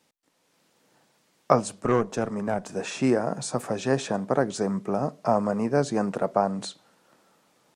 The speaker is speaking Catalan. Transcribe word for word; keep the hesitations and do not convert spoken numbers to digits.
Els brots germinats de xia s'afegeixen, per exemple, a amanides i entrepans.